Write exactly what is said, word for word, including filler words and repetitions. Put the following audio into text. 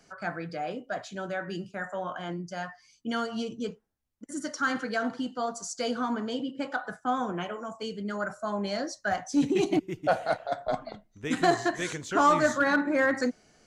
work every day, but, you know, they're being careful. And, uh, you know, you, you, this is a time for young people to stay home and maybe pick up the phone. I don't know if they even know what a phone is, but they can, they can certainly call their grandparents and